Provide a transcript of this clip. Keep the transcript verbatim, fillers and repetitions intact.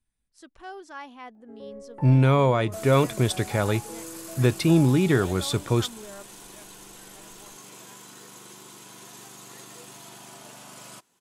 Suppose I had the means of... No, I don't, Mister Kelly. The team leader was supposed...